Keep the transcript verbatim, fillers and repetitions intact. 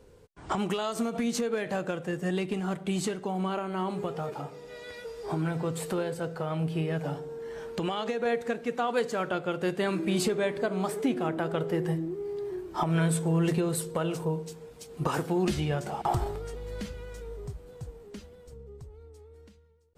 हम क्लास में पीछे बैठा करते थे, लेकिन हर टीचर को हमारा नाम पता था। हमने कुछ तो ऐसा काम किया था। तुम आगे बैठकर किताबें चाटा करते थे, हम पीछे बैठकर मस्ती काटा करते थे। हमने स्कूल के उस पल को भरपूर जिया था।